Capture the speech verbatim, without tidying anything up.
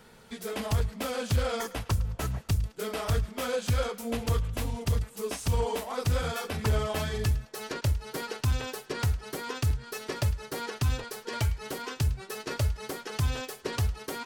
دمعك ما جاب دمعك ما جاب ومكتوبك في الصور عذاب يا عين.